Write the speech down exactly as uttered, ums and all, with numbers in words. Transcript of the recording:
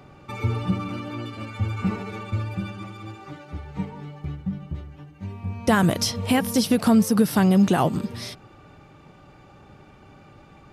Damit herzlich willkommen zu Gefangen im Glauben.